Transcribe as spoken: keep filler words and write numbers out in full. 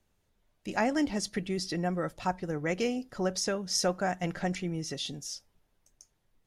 The island has produced a number of popular reggae, calypso, soca and country musicians.